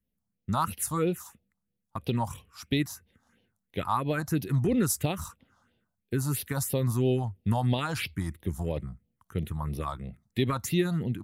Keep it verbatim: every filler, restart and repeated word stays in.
nach zwölf habt ihr noch spät gearbeitet. Im Bundestag ist es gestern so normal spät geworden, könnte man sagen. Debattieren und